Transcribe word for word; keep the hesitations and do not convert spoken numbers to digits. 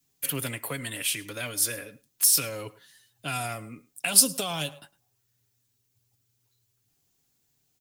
with an equipment issue, but that was it. So um, I also thought